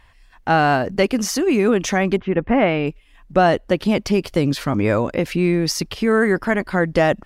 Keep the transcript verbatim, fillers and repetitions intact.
Uh, they can sue you and try and get you to pay, but they can't take things from you. If you secure your credit card debt